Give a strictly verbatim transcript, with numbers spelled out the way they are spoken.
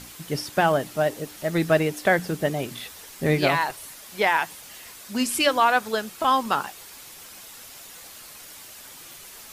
you spell it, but it, everybody, it starts with an H. There you go. Yes, yes. We see a lot of lymphoma.